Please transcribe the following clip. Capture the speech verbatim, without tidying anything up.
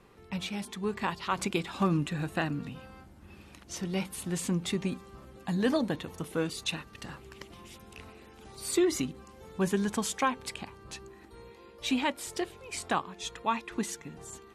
and she has to work out how to get home to her family. So let's listen to the a little bit of the first chapter. Susie was a little striped cat. She had stiffly starched white whiskers